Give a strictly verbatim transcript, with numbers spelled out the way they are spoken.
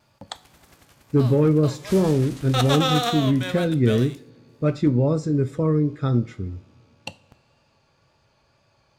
The boy was strong and wanted to retaliate, but he was in a foreign country.